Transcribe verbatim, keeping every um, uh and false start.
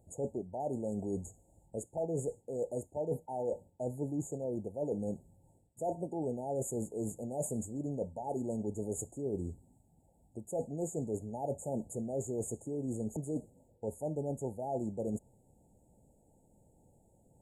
interpret body language as part of uh, as part of our evolutionary development. Technical analysis is, in essence, reading the body language of a security. The technician does not attempt to measure a security's intrinsic or fundamental value, but instead